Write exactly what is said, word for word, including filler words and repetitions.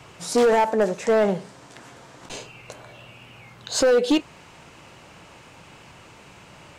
See what happened to the tranny. So to keep